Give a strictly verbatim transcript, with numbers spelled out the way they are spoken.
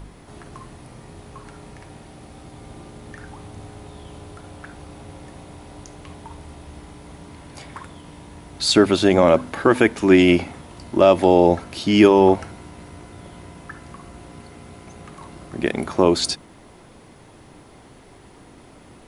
Surfacing on a perfectly level keel. We're getting close to